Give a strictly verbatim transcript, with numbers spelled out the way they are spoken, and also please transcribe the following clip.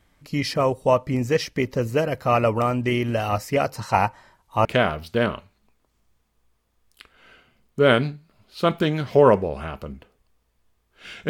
کې شاوخوا پنځه شپېته زره کاله وړاندې له آسیا څخه calves down. Then something horrible happened.